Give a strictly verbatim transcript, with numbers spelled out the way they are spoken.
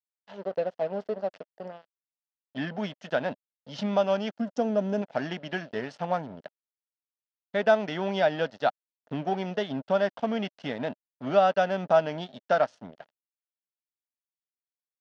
아 이거 내가 잘못 생각했구나. 일부 입주자는 이십만 원이 훌쩍 넘는 관리비를 낼 상황입니다. 해당 내용이 알려지자 공공임대 인터넷 커뮤니티에는 의아하다는 반응이 잇따랐습니다.